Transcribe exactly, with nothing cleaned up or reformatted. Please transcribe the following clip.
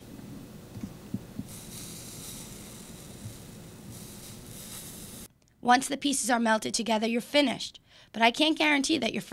Once the pieces are melted together, you're finished. But I can't guarantee that your